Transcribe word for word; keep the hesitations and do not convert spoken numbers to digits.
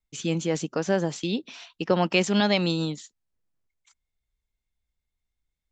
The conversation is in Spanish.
ciencias y cosas así, y como que es uno de mis